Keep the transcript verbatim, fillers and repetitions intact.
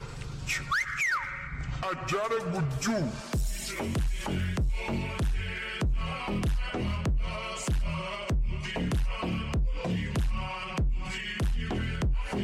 I got it with you.